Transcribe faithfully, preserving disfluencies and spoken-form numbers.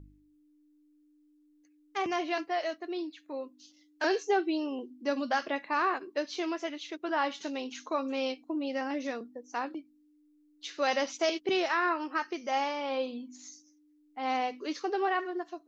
É, na janta eu também, tipo, antes de eu vir, de eu mudar pra cá, eu tinha uma certa dificuldade também de comer comida na janta, sabe? Tipo, era sempre, ah, um Rapidez. É, isso quando eu morava na faculdade.